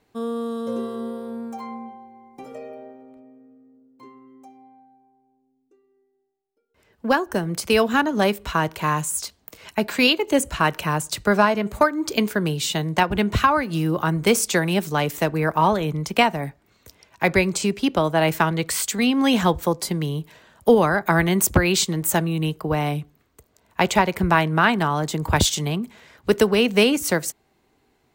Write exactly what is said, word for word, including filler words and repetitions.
Welcome to the Ohana Life Podcast. I created this podcast to provide important information that would empower you on this journey of life that we are all in together. I bring to you people that I found extremely helpful to me or are an inspiration in some unique way. I try to combine my knowledge and questioning with the way they serve